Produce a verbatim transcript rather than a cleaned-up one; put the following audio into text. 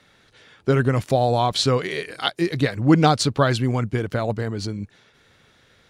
that are going to fall off. So, it, I, again, would not surprise me one bit if Alabama's in